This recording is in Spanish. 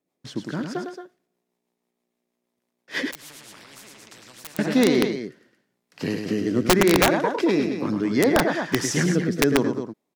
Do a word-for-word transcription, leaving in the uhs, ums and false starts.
¿A su casa? ¿Qué? ¿Que, que no quiere llegar? ¿Qué? Cuando llega, deseando que esté dormido.